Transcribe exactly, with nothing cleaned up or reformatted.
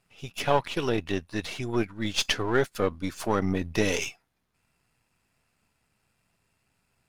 He calculated that he would reach Tarifa before midday.